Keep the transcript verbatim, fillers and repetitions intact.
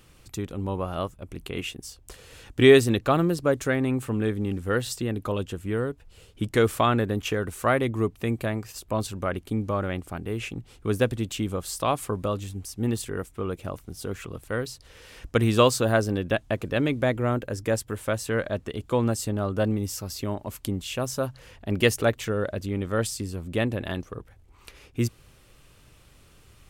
Institute on Mobile Health Applications. Brieux is an economist by training from Leuven University and the College of Europe. He co-founded and chaired the Friday Group think tank sponsored by the King Boudewijn Foundation. He was Deputy Chief of Staff for Belgium's Minister of Public Health and Social Affairs. But he also has an ad- academic background as guest professor at the École Nationale d'Administration of Kinshasa and guest lecturer at the Universities of Ghent and Antwerp. He's